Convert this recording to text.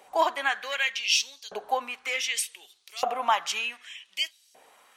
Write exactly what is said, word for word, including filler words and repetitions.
coordenadora adjunta do Comitê Gestor, Pró Brumadinho, de...